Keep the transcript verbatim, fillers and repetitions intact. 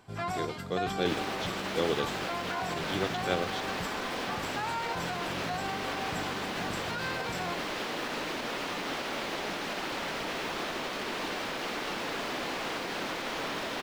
kõigepealt kaasas välja ja oodas kuni igaks päevaks.